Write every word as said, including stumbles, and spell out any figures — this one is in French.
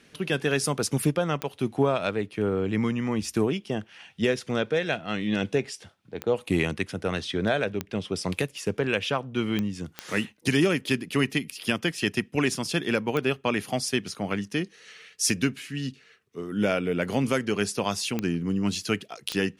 Truc intéressant parce qu'on fait pas n'importe quoi avec euh, les monuments historiques. Il y a ce qu'on appelle un, un texte, d'accord, qui est un texte international adopté en soixante-quatre qui s'appelle la Charte de Venise. Oui. Qui d'ailleurs qui, est, qui ont été qui est un texte qui a été pour l'essentiel élaboré d'ailleurs par les Français parce qu'en réalité c'est depuis euh, la, la, la grande vague de restauration des monuments historiques qui a